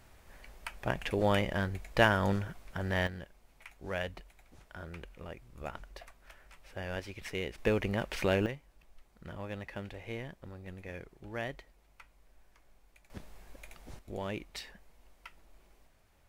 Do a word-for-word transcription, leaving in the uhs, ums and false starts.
back to white and down, and then red and like that. So as you can see, it's building up slowly. Now we're going to come to here and we're going to go red, white,